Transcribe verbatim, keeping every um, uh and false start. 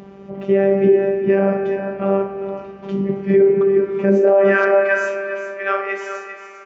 Can you feel, 'cause I am, 'cause you know it's